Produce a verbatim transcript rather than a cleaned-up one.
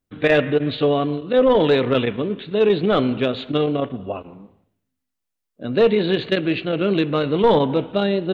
bed and so on, they're all irrelevant. There is none just, no, not one. And that is established not only by the law, but by the